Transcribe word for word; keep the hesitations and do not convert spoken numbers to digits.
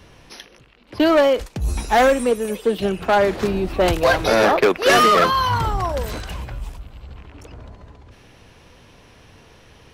Too late. I already made the decision prior to you saying it. I'm like, uh, oh, killed yeah.